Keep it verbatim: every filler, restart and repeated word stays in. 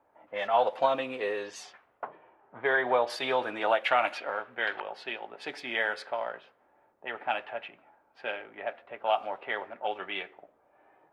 And all the plumbing is very well sealed, and the electronics are very well sealed. The sixty A R S cars, they were kind of touchy. So you have to take a lot more care with an older vehicle.